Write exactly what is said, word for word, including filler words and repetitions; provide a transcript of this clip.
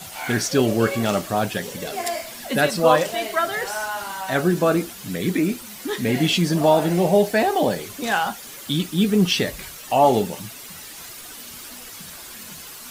they're still working on a project together. Is That's it why both Fake brothers? Everybody, maybe, maybe she's involving the whole family. Yeah. E- even Chick, all of them.